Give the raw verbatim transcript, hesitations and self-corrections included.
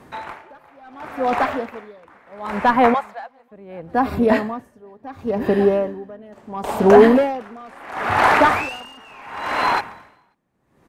تحيا مصر وتحيا فريال. طبعا تحيا مصر قبل فريال. تحيا مصر وتحيا فريال وبنات مصر وولاد مصر. تحيا